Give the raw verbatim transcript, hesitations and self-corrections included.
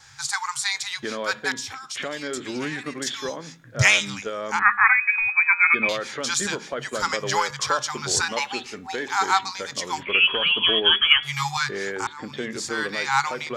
Understand what I'm saying to you? You know, I think China is reasonably strong, and um, you know, our transceiver pipeline, by the way, across the board, not just in base station technology, but across the board, is continuing to build a nice pipeline.